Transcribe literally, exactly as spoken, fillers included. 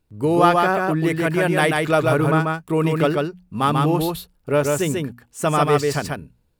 गोवाका उल्लेखनीय नाइटक्लबहरूमा chronicle, Mambos र sync समावेश छन्।